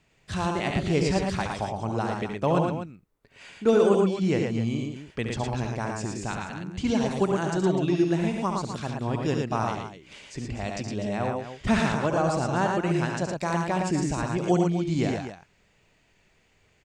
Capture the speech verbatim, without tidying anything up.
ค่าในแอปพลิเคชันขายของออนไลน์เป็นต้นโดยโอนมีเดียนี้เป็นช่องทางการสื่อสารที่หลายคนอาจจะหลงลืมและให้ความสำคัญน้อยเกินไปซึ่งแท้จริงแล้วถ้าหากว่าเราสามารถบริหารจัดการการสื่อสารในโอนมีเดีย